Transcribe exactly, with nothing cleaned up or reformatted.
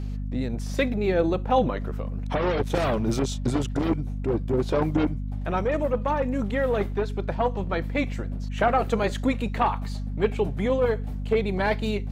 the Insignia lapel microphone. How do I sound? Is this is this good? Do I, do I sound good? And I'm able to buy new gear like this with the help of my patrons. Shout out to my squeaky cocks, Mitchell Bueller, Katie Mackey,